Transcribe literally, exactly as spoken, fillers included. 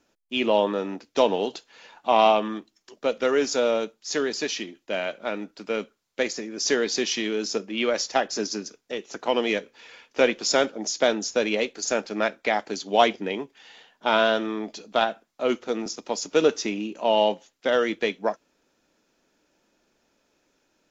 Elon and Donald, um, but there is a serious issue there, and the basically the serious issue is that the U S taxes its, its economy at thirty percent and spends thirty-eight percent, and that gap is widening, and that opens the possibility of very big